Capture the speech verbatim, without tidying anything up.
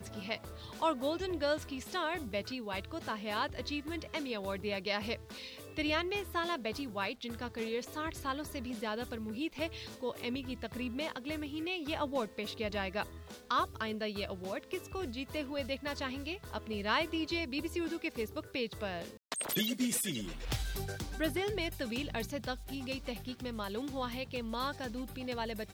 की है और गोल्डन गर्ल्स की स्टार बेटी व्हाइट को ताहयात अचीवमेंट एमी अवार्ड दिया गया है। तिरानवे साला बेटी व्हाइट, जिनका करियर साठ सालों से भी ज्यादा पर मुहित है, को एमी की तकरीब में अगले महीने ये अवार्ड पेश किया जाएगा। आप आइंदा ये अवार्ड किसको जीतते हुए देखना चाहेंगे? अपनी राय दीजिए बीबीसी उर्दू के फेसबुक पेज पर। बीबीसी ब्राजील में तवील अरसे तक की गई तहकीक में मालूम हुआ है कि माँ का दूध पीने वाले बच्चे